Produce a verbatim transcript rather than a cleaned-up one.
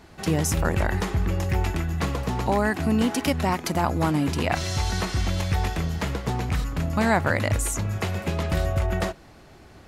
ideas further, or who need to get back to that one idea, wherever it is.